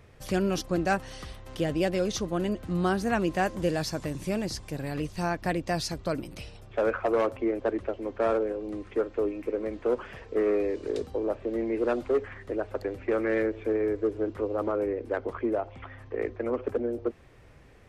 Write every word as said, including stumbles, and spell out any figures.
Nos cuenta que a día de hoy suponen más de la mitad de las atenciones que realiza Cáritas actualmente. Se ha dejado aquí en Cáritas notar un cierto incremento eh, de población inmigrante en las atenciones eh, desde el programa de, de acogida. Eh, tenemos que tener en cuenta